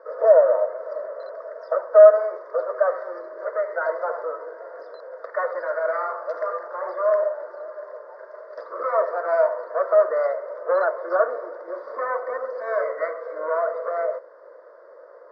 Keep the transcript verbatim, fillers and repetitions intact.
本当に難しい拠点があります。しかしながら本会場指導者のもとでごがつより一生懸命練習をして